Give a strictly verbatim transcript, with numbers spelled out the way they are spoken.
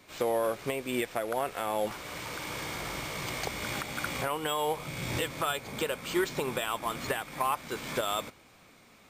Or maybe if I want, I'll... I don't know if I can get a piercing valve on that process stub.